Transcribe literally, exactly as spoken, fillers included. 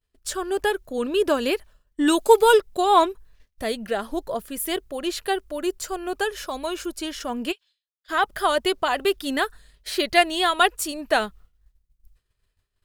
পরিচ্ছন্নতার কর্মীদলের লোকবল কম, তাই গ্রাহক অফিসের পরিষ্কার পরিচ্ছন্নতার সময়সূচীর সঙ্গে খাপ খাওয়াতে পারবে কিনা সেটা নিয়ে আমার চিন্তা।